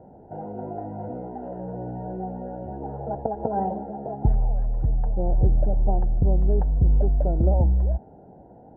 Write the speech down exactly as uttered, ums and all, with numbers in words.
So, ich hab Angst vor nichts, das ist ein Lauf.